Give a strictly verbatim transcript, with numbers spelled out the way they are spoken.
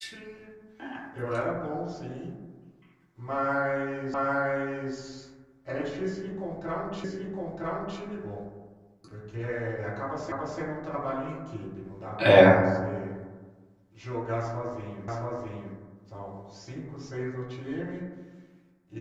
Eu era bom, sim, mas, mas é difícil encontrar um, difícil encontrar um time bom, porque acaba, acaba sendo um trabalho em equipe, não dá pra É, você jogar sozinho, sozinho. São cinco, seis no time